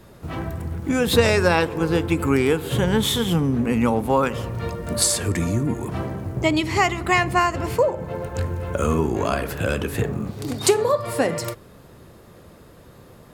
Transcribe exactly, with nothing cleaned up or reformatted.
You say that with a degree of cynicism in your voice. So do you. Then you've heard of Grandfather before? Oh, I've heard of him. De Montfort.